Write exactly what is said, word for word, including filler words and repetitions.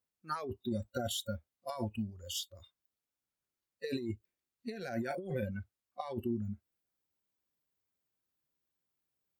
nauttia tästä autuudesta. Eli elä ja olen autuuden